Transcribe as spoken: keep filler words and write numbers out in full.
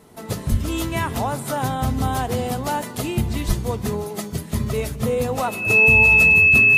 Minha rosa amarela que desfolhou, perdeu a cor.